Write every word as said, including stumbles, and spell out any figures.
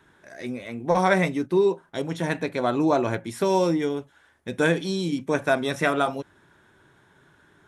En, en, vos sabés, en YouTube hay mucha gente que evalúa los episodios, entonces, y pues también se habla mucho